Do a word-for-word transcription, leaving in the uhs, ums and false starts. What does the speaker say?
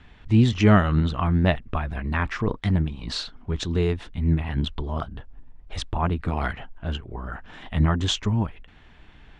These germs are met by their natural enemies, which live in man's blood, his bodyguard, as it were, and are destroyed.